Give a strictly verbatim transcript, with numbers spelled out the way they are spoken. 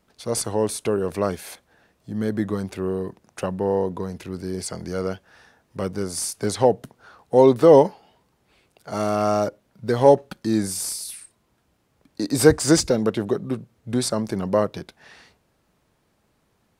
So that's the whole story of life. You may be going through trouble, going through this and the other, but there's, there's hope. Although uh, the hope is, is existent, but you've got to do something about it.